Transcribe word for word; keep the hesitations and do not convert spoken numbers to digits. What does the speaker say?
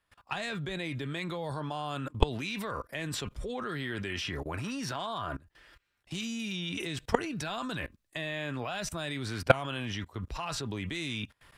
I have been a Domingo Germán believer and supporter here this year. When he's on, he is pretty dominant. And last night he was as dominant as you could possibly be.